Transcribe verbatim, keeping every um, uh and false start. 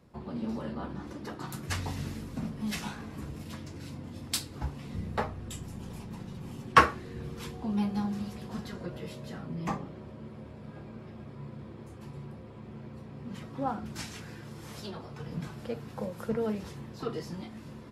ここに汚れがあるな。取っちゃおうかな。ごめんな、お耳こちょこちょしちゃうね。は昨日が取れた。結構黒い。そうですね。